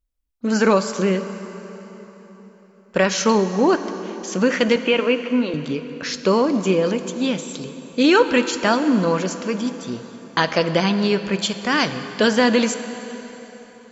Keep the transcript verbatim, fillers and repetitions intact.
Взрослые. Прошел год с выхода первой книги «Что делать, если?». Ее прочитало множество детей. А когда они ее прочитали, то задались